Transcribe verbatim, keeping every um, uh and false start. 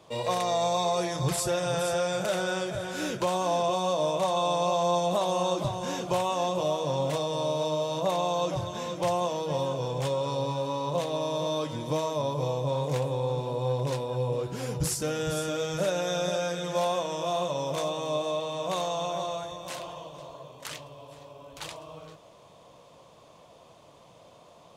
آی حسین باد باد باد باد حسین باد.